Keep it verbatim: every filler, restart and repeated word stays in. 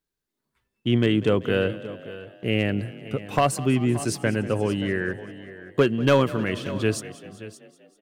Ime Udoka, and possibly being suspended the whole year, but no information. Just